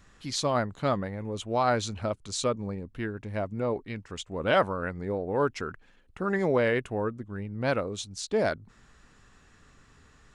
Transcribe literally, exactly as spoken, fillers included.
He saw him coming and was wise enough to suddenly appear to have no interest whatever in the Old Orchard, turning away toward the Green Meadows instead.